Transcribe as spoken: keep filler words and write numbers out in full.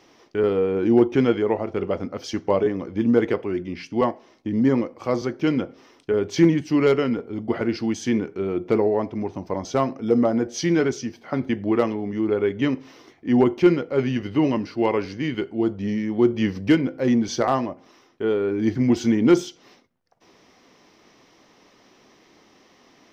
إوا كان هذه روح تربعة أف سيباري ديال الميركاتو يجين شتوا يمي خاصة كان تسين يتورارن كوحريش ويسين تلغوغان تمورتن فرنسا لما أنا تسين راسي فتحن تيبوران وميوراراكين إوا كان هذه يبدو مشوار جديد ودي ودي يفقن أي نسعى ذي ثمو سنينس